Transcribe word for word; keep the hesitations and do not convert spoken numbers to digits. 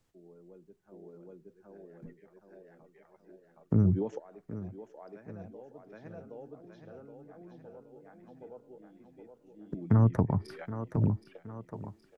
ووالدتها ووالدتها يعني مم. بيوافقوا عليك بيوافقوا عليك فهنا الضوابط فهنا الضوابط بتشتغل يعني هم برضه يعني هم برضه اه طبعا اه طبعا اه طبعا